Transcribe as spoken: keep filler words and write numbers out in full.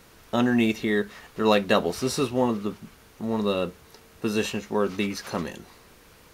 underneath here, they're like doubles. This is one of the one of the positions where these come in.